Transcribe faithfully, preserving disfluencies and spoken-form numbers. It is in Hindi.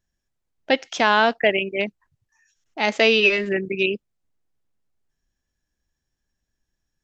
बट क्या करेंगे, ऐसा ही है जिंदगी।